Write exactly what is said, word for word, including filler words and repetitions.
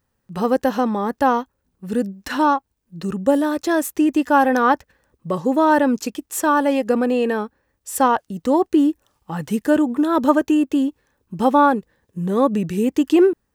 भवतः माता वृद्धा दुर्बला च अस्तीति कारणात् बहुवारं चिकित्सालयगमनेन सा इतोपि अधिकरुग्णा भवतीति भवान् न बिभेति किम्?